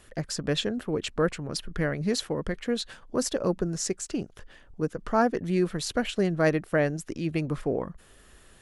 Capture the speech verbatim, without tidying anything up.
exhibition, for which Bertram was preparing his four pictures, was to open the sixteenth, with a private view for specially invited friends the evening before.